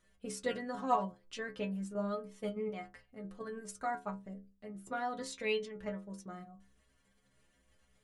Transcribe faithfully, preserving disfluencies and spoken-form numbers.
He stood in the hall, jerking his long, thin neck and pulling the scarf off it, and smiled a strange and pitiful smile.